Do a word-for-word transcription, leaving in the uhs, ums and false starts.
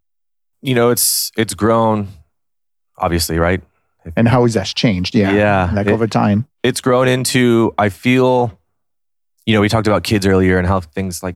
you know, it's it's grown, obviously, right? And how has that changed? Yeah, yeah, like it, over time, it's grown into. I feel, you know, we talked about kids earlier and how things like